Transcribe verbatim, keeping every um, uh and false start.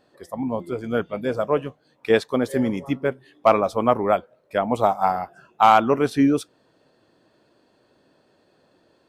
que estamos nosotros haciendo el plan de desarrollo, que es con este mini tipper para la zona rural, que vamos a, a, a los residuos